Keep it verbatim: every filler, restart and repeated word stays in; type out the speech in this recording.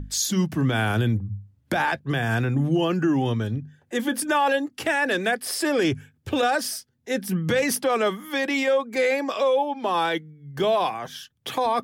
Superman and Batman and Wonder Woman. If it's not in canon, that's silly. Plus, it's based on a video game? Oh my gosh. Talk